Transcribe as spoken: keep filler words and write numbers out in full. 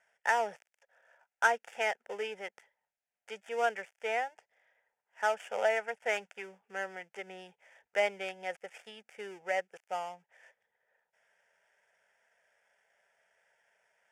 Alice, I can't believe it. Did you understand? How shall I ever thank you, murmured Demi, bending as if he too read the song.